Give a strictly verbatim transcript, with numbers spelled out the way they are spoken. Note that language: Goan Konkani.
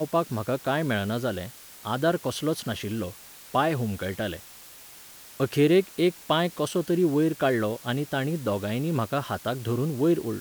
रावपाक म्हाका कांय मेळना जालें, आदार कसलोच नाशिल्लो, पांय हुमकळटाले. अखेरेक एक पांय कसो तरी वयर काडलो आनी तांणी दोगांयनी म्हाका हाताक धरून वयर ओड